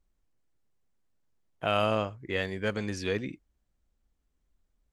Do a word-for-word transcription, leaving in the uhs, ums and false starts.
اه يعني ده بالنسبة لي.